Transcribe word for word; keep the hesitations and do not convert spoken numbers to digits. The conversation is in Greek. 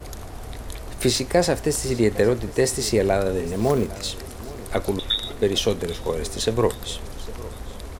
Φυσικά σε αυτές τις ιδιαιτερότητές της η Ελλάδα δεν είναι μόνη της. Ακολουθούν περισσότερες χώρες της Ευρώπης.